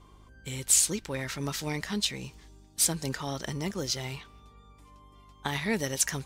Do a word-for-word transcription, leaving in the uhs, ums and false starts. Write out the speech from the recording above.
It's sleepwear from a foreign country, something called a negligee. I heard that it's come